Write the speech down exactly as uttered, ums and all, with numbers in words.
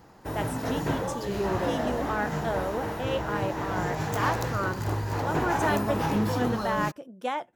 That's G E T P U R O A I R dot com. One more time for the people in the back. Get